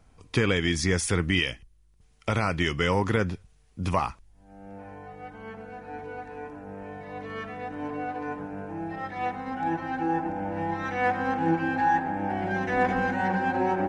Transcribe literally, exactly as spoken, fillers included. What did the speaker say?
Televizija Srbije, Radio Beograd dva.